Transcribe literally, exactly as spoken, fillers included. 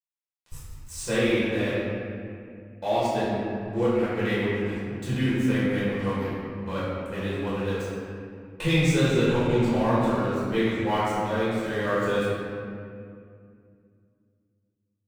saying that Austin wouldn't have been able to, to do the same thing with Hogan, but it is what it is. King says that Hogan's arms are as big as Brock's legs. J R says